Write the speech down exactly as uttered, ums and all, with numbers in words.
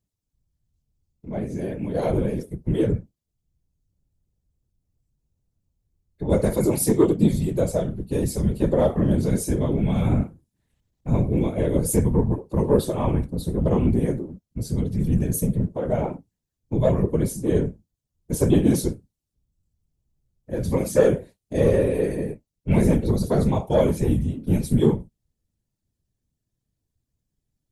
Mas é molhado, né? Eles ficam com medo. Eu vou até fazer um seguro de vida, sabe? Porque aí se eu me quebrar, pelo menos eu recebo alguma, alguma, é, eu recebo pro- proporcional, né? Então se eu quebrar um dedo, no seguro de vida, ele sempre me pagar o valor por esse dedo. Você sabia disso? É, tô falando sério. É, um exemplo, se você faz uma pólice aí de quinhentos mil,